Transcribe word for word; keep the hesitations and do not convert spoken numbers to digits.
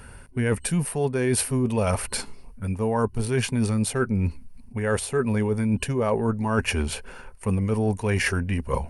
We have two full days' food left, and though our position is uncertain, we are certainly within two outward marches from the Middle Glacier Depot.